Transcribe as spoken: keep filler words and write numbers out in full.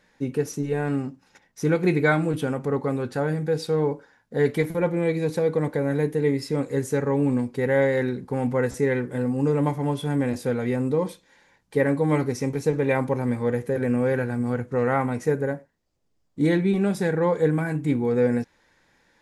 sí que hacían, sí lo criticaban mucho, ¿no? Pero cuando Chávez empezó, eh, ¿qué fue lo primero que hizo Chávez con los canales de televisión? El Cerro Uno, que era el, como por decir, el, el- uno de los más famosos en Venezuela. Habían dos que eran como los que siempre se peleaban por las mejores telenovelas, los mejores programas, etcétera. Y él vino, cerró el más antiguo de Venezuela.